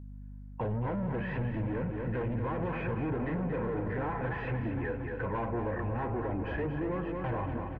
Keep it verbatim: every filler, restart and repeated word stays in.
El nom de Síria derivava segurament de Rojà Assíria, que va governar durant segles Aram.